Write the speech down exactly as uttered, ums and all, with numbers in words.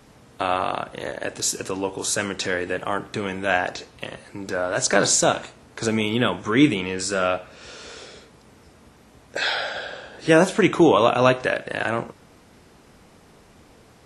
uh, at the at the local cemetery that aren't doing that, and uh, that's gotta suck. Because I mean, you know, breathing is. Uh, yeah, that's pretty cool. I, I like that. I don't.